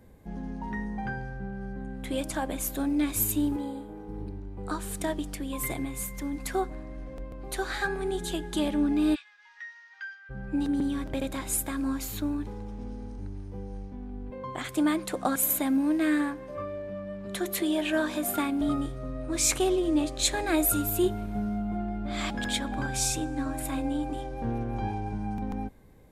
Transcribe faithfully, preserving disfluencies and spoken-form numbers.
توی تابستون نسیمی، آفتابی توی زمستون، تو تو همونی که گرونه، نمیاد بره دستم آسون. وقتی من تو آسمونم، تو توی راه زمینی. مشکل اینه چون عزیزی، هر جا باشی نازنینی.